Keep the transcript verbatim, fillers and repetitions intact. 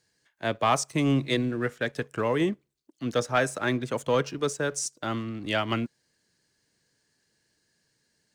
Äh, Basking in Reflected Glory. Und das heißt eigentlich auf Deutsch übersetzt, ähm, ja, man